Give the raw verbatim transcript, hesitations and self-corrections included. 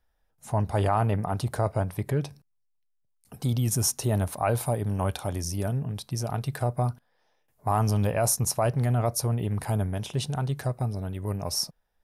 vor ein paar Jahren eben Antikörper entwickelt, die dieses T N F Alpha eben neutralisieren. Und diese Antikörper waren so in der ersten, zweiten Generation eben keine menschlichen Antikörper, sondern die wurden aus